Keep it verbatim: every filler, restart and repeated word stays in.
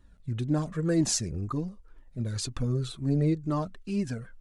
You did not remain single, and I suppose we need not either.